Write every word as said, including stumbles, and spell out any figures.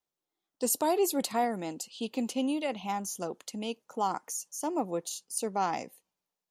Despite his retirement, he continued at Hanslope to make clocks, some of which survive.